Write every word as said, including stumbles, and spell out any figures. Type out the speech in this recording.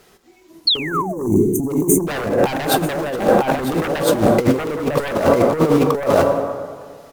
Medizina arrazoi nagusia arrazoi ekonomikoa da.